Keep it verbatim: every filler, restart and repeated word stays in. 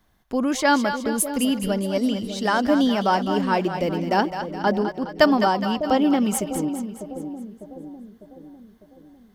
ಪುರುಷ ಮತ್ತು ಸ್ತ್ರೀ ಧ್ವನಿಯಲ್ಲಿ ಶ್ಲಾಘನೀಯವಾಗಿ ಹಾಡಿದ್ದರಿಂದ ಅದು ಉತ್ತಮವಾಗಿ ಪರಿಣಮಿಸಿತು.